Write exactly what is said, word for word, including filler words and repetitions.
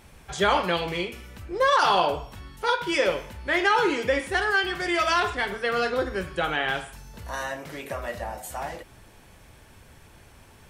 Don't know me? No! Fuck you! They know you! They sent around your video last time because they were like, look at this dumbass. I'm Greek on my dad's side.